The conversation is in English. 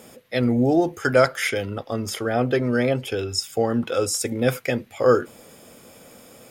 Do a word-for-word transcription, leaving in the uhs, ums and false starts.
And wool production on surrounding ranches formed a significant part.